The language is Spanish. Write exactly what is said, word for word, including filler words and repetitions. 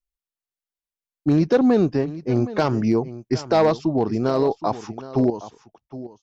Militarmente, en cambio, estaba subordinado a Fructuoso.